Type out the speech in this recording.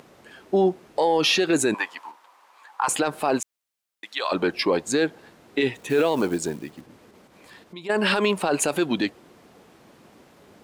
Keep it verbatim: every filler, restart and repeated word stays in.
او عاشق زندگی بود. اصلا فلسفه زندگی آلبرت شوایتزر احترام به زندگی بود. میگن همین فلسفه بوده